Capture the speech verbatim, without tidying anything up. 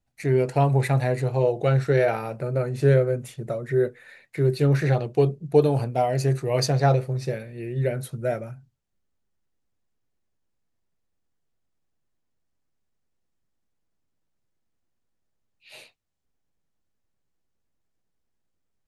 这个特朗普上台之后，关税啊等等一系列问题，导致这个金融市场的波波动很大，而且主要向下的风险也依然存在吧。